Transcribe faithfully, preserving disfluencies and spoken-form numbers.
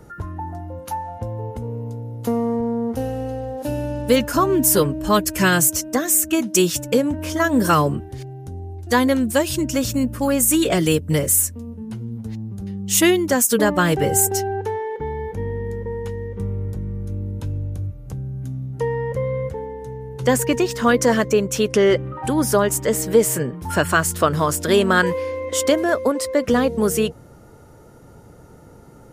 Willkommen zum Podcast Das Gedicht im Klangraum, deinem wöchentlichen Poesieerlebnis. Schön, dass du dabei bist. Das Gedicht heute hat den Titel Du sollst es wissen, verfasst von Horst Rehmann, Stimme und Begleitmusik